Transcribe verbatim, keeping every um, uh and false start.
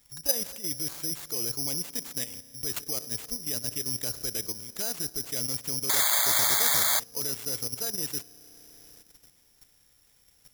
W Gdańskiej Wyższej Szkole Humanistycznej. Bezpłatne studia na kierunkach pedagogika ze specjalnością doradztwo zawodowe oraz zarządzanie ze